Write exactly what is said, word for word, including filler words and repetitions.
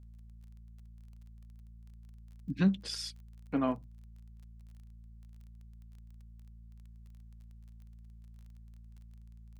Mhm. Das genau.